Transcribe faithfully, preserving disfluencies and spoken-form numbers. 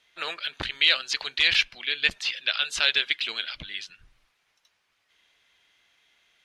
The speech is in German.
Die Spannung an Primär- und Sekundärspule lässt sich an der Anzahl der Wicklungen ablesen.